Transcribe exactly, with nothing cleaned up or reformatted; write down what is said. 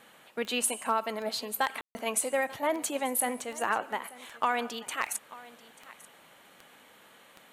reducing carbon emissions, that kind of thing. So there are plenty of incentives out there, R and D tax.